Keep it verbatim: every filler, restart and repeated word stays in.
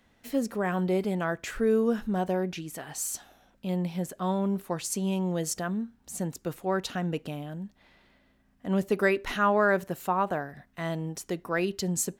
Life is grounded in our true mother, Jesus, in his own foreseeing wisdom since before time began, and with the great power of the Father and the great and supreme